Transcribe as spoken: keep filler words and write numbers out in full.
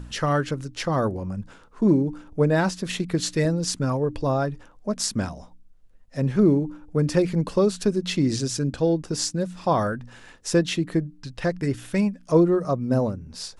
charge of the charwoman, who, when asked if she could stand the smell, replied, "What smell?" and who, when taken close to the cheeses and told to sniff hard, said she could detect a faint odor of melons.